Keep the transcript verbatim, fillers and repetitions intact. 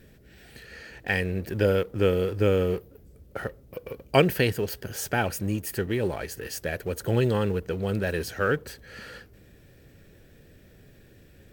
And the the the her unfaithful spouse needs to realize this, that what's going on with the one that is hurt